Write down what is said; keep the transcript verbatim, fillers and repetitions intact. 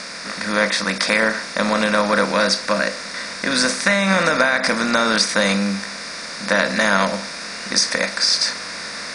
who actually care and want to know what it was, but it was a thing on the back of another thing that now is fixed.